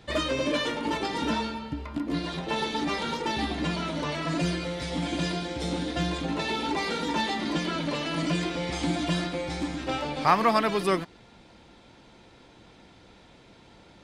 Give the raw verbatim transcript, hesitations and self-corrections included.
همراهان بزرگ